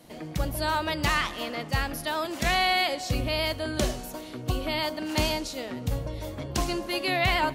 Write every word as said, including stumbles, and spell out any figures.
One summer night in a dimestone dress, she had the looks, he had the mansion, and you can figure out